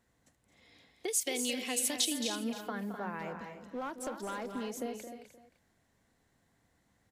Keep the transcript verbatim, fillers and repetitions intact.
This venue has such a young, fun vibe. Lots of live music,